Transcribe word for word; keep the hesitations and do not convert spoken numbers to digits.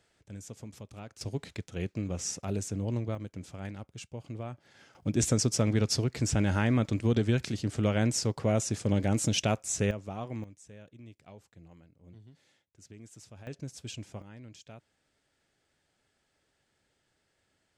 Dann ist er vom Vertrag zurückgetreten, was alles in Ordnung war, mit dem Verein abgesprochen war, und ist dann sozusagen wieder zurück in seine Heimat und wurde wirklich in Florenz so quasi von der ganzen Stadt sehr warm und sehr innig aufgenommen. Und mhm. deswegen ist das Verhältnis zwischen Verein und Stadt